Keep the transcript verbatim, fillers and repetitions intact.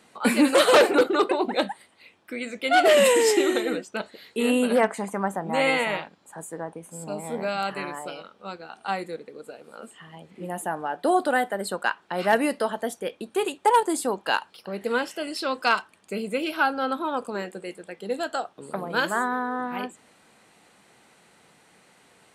焦るの反応の方が釘付けになってしまいました。いいリアクションしてましたね。ね、さすがですね。さすがアデルさん、はい、我がアイドルでございます。はい、皆さんはどう捉えたでしょうか。I love you と果たして言っていったのでしょうか。聞こえてましたでしょうか。ぜひぜひ反応の方もコメントでいただければと思います。思います。はい。